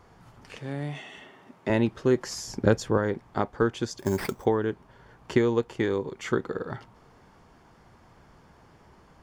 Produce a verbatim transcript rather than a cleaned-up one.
Okay, Aniplex, that's right, I purchased and supported Kill la Kill trigger.